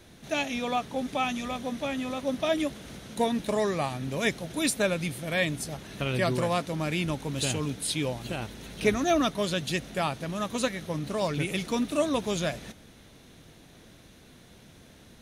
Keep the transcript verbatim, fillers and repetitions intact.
Io lo accompagno, lo accompagno, lo accompagno controllando. Ecco, questa è la differenza che due. ha trovato Marino come certo. soluzione. Certo, certo. Che non è una cosa gettata, ma è una cosa che controlli. Certo. E il controllo cos'è?